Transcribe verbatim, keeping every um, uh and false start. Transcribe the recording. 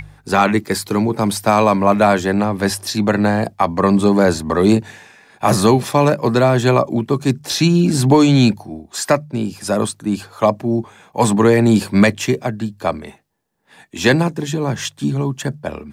Zády ke stromu tam stála mladá žena ve stříbrné a bronzové zbroji a zoufale odrážela útoky tří zbojníků, statných zarostlých chlapů, ozbrojených meči a dýkami. Žena držela štíhlou čepel,